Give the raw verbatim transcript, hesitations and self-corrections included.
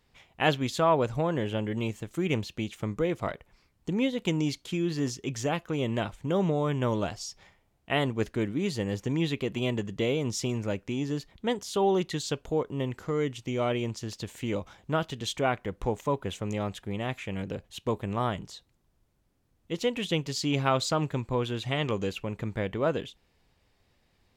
As we saw with Horner's underneath the freedom speech from Braveheart, the music in these cues is exactly enough, no more, no less. And with good reason, as the music at the end of the day in scenes like these is meant solely to support and encourage the audiences to feel, not to distract or pull focus from the on-screen action or the spoken lines. It's interesting to see how some composers handle this when compared to others.